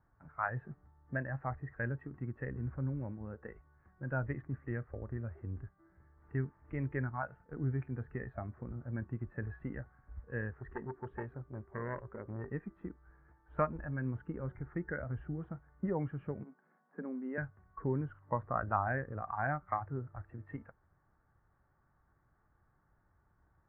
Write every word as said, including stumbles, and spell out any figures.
rejse. Man er faktisk relativt digital inden for nogle områder i dag, men der er væsentligt flere fordele at hente. Det er jo en generel udvikling, der sker i samfundet, at man digitaliserer øh, forskellige processer, man prøver at gøre dem mere effektive, sådan at man måske også kan frigøre ressourcer i organisationen til nogle mere kunde-leje- eller ejerrettede aktiviteter.